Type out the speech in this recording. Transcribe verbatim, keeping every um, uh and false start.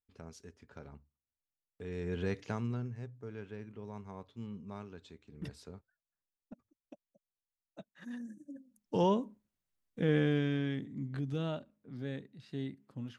Intens etik haram. Ee, reklamların hep böyle regl olan hatunlarla çekilmesi. O eee, gıda ve şey konuşma